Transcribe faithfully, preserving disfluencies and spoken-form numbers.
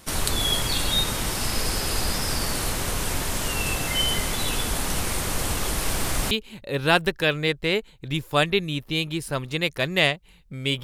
रद्द करने ते रिफंड नीतियें गी समझने कन्नै मिगी